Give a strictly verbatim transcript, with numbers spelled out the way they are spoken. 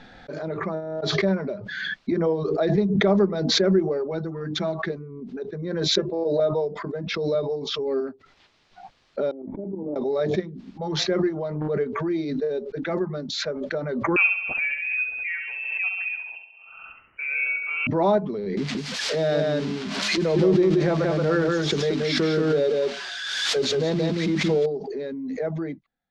and across Canada. You know, I think governments everywhere, whether we're talking at the municipal level, provincial levels, or uh, federal level, I think most everyone would agree that the governments have done a great broadly, and you know, moving heaven and earth to make sure that as many people in every